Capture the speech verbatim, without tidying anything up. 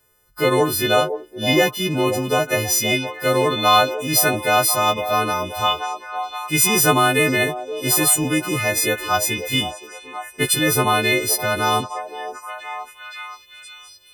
کروڑ ضلع لیا کی موجودہ تحصیل کروڑ لال عیسن کا سابقہ نام تھا۔ کسی زمانے میں اسے صوبے کی حیثیت حاصل تھی۔ پچھلے زمانے اس کا نام